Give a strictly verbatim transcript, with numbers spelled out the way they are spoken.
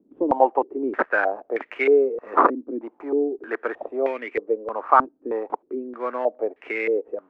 Sono molto ottimista perché sempre di più le pressioni che vengono fatte spingono perché si